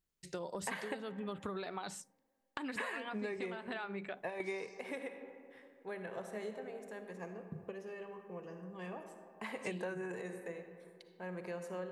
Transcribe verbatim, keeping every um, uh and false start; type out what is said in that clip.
esto, o si tienes los mismos problemas a nuestra gran No, afición a la que. cerámica. Ok. Bueno, o sea, yo también estaba empezando, por eso éramos como las nuevas. Sí. Entonces, este, ahora me quedo sola.